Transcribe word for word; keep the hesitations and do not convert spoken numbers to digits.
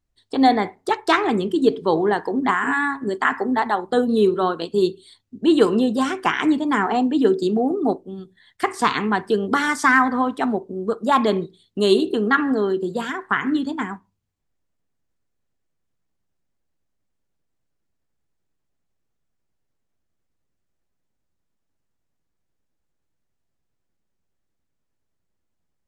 Cho nên là chắc chắn là những cái dịch vụ là cũng đã người ta cũng đã đầu tư nhiều rồi. Vậy thì ví dụ như giá cả như thế nào em? Ví dụ chị muốn một khách sạn mà chừng ba sao thôi cho một gia đình nghỉ chừng năm người thì giá khoảng như thế nào?